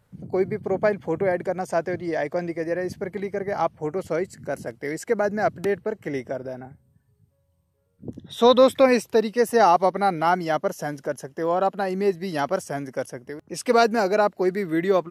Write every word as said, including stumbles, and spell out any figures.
कोई भी profile photo add करना चाहते हो तो ये आइकॉन दिखाई दे रहा है, इस पर क्लिक करके आप फ़ोटो स्विच कर सकते हो। इसके बाद में अपडेट पर क्लिक कर देना। सो so, दोस्तों इस तरीके से आप अपना नाम यहाँ पर चेंज कर सकते हो और अपना इमेज भी यहाँ पर चेंज कर सकते हो। इसके बाद में अगर आप कोई भी वीडियो